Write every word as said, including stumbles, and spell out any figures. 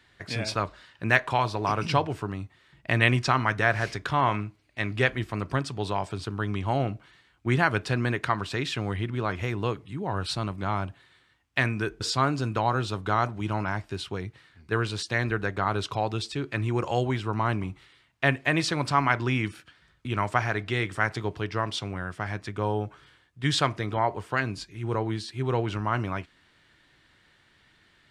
yeah. and stuff. And that caused a lot of trouble for me. And anytime my dad had to come and get me from the principal's office and bring me home, we'd have a ten-minute conversation where he'd be like, hey, look, you are a son of God. And the sons and daughters of God, we don't act this way. There is a standard that God has called us to. And he would always remind me. And any single time I'd leave, you know, if I had a gig, if I had to go play drums somewhere, if I had to go do something, go out with friends, he would always he would always remind me, like,